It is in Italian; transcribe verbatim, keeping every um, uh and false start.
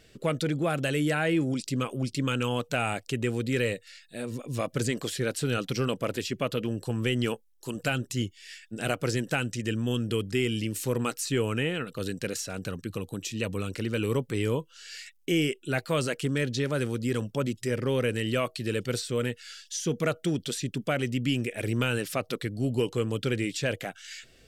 Quanto riguarda l'A I, ultima, ultima nota che devo dire eh, va presa in considerazione. L'altro giorno ho partecipato ad un convegno con tanti rappresentanti del mondo dell'informazione, una cosa interessante, era un piccolo conciliabolo anche a livello europeo, e la cosa che emergeva, devo dire, un po' di terrore negli occhi delle persone, soprattutto se tu parli di Bing, rimane il fatto che Google come motore di ricerca